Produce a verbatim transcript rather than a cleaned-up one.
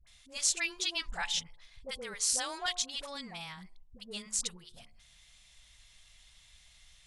The estranging impression that there is so much evil in man begins to weaken.